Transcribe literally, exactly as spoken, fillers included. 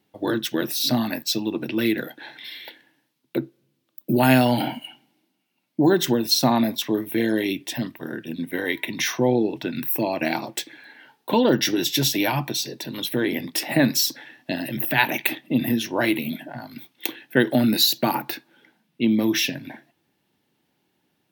Wordsworth's sonnets a little bit later. But while Wordsworth's sonnets were very tempered and very controlled and thought out, Coleridge was just the opposite and was very intense, uh, emphatic in his writing, um, very on-the-spot emotion.